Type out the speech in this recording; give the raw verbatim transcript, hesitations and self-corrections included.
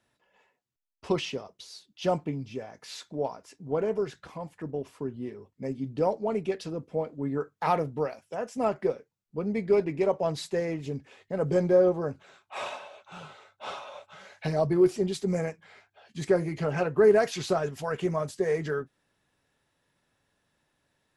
push-ups, jumping jacks, squats, whatever's comfortable for you. Now, you don't want to get to the point where you're out of breath. That's not good. Wouldn't be good to get up on stage and kind of bend over and, hey, I'll be with you in just a minute. Just got to get, had a great exercise before I came on stage, or